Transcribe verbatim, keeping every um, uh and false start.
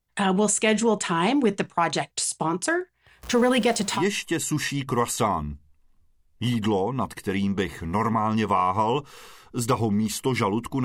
Uh, we'll schedule time with the project sponsor to really get to talk. Ještě suší croissant. Jídlo, nad kterým bych normálně váhal, zda ho místo žaludku